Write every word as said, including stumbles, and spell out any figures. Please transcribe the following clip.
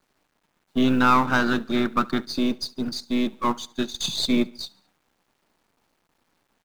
He now has a grey bucket seats instead of stitched seats.